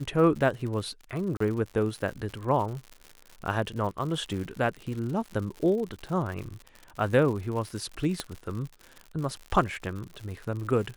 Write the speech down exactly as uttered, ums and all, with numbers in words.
told that he was angry with those that did wrong. I had not understood that he loved them all the time, although he was displeased with them, and must punish them to make them good.